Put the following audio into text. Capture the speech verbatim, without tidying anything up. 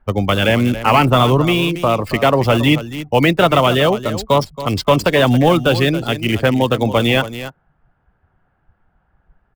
T'acompanyarem abans d'anar a dormir, per ficar-vos al llit, o mentre treballeu, que ens, cost, ens consta que hi ha molta gent a qui li fem molta companyia